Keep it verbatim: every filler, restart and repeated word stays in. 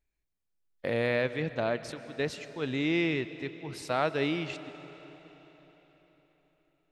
É verdade. Se eu pudesse escolher ter cursado aí